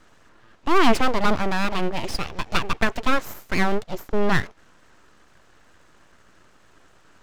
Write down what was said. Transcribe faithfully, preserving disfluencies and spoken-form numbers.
And from the long amount language, like, like the particular sound is not